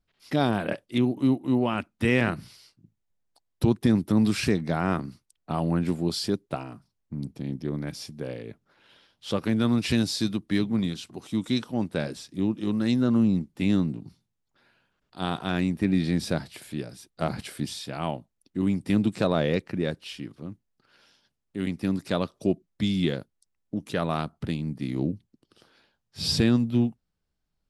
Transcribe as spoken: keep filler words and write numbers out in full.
Cara, eu, eu, eu até tô tentando chegar aonde você tá, entendeu? Nessa ideia. Só que eu ainda não tinha sido pego nisso, porque o que que acontece? Eu, eu ainda não entendo a, a inteligência artifi- artificial, eu entendo que ela é criativa, eu entendo que ela copia o que ela aprendeu, sendo